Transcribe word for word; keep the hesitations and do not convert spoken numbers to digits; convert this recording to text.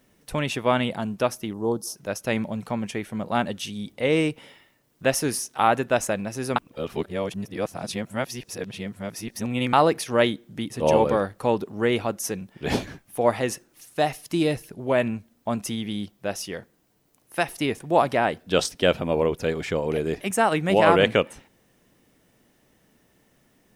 Tony Schiavone and Dusty Rhodes, this time on commentary from Atlanta G A. This is, I added this in, this is a... Alex Wright beats a jobber called Ray Hudson for his fiftieth win on T V this year. fiftieth, what a guy. Just give him a world title shot already. Exactly, make what it happen. What a record.